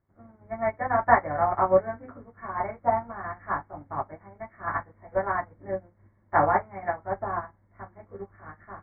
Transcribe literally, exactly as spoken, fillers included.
ยังไงก็แล้วแต่เดี๋ยวเราเอาเรื่องที่คุณลูกค้าได้แจ้งมาค่ะส่งต่อไปให้นะคะอาจจะใช้เวลานิดนึงแต่ว่ายังไงเราก็จะทำให้คุณลูกค้าค่ะ